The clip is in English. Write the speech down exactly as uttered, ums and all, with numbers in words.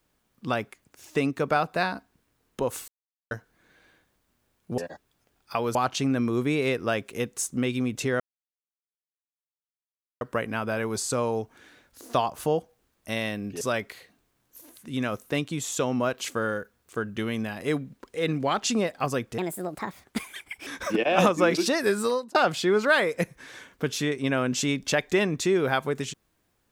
like think about that before yeah. I was watching the movie. It like it's making me tear up right now that it was so thoughtful, and yeah. it's like, you know, thank you so much for for doing that. It in watching it, I was like, damn, this is a little tough. Yeah, I was dude. like, shit, this is a little tough. She was right, but she, you know, and she checked in too halfway through.